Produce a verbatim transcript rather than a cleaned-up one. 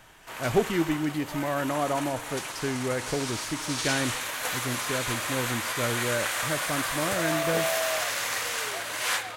Uh, Hookie will be with you tomorrow night. I'm off at, to uh, call the Sixers game against South East Melbourne. So uh, have fun tomorrow and... Uh,